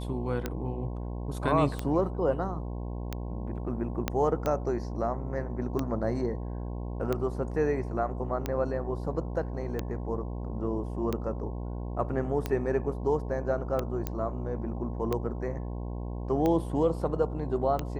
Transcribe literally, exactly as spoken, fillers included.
सुअर वो उसका हाँ, नहीं। सुअर तो है ना, बिल्कुल बिल्कुल। पोर का तो इस्लाम में बिल्कुल मनाही है। अगर जो सच्चे इस्लाम को मानने वाले हैं वो शब्द तक नहीं लेते पोर जो सुअर का, तो अपने मुंह से। मेरे कुछ दोस्त हैं जानकार जो इस्लाम में बिल्कुल फॉलो करते हैं, तो वो सुअर शब्द अपनी जुबान से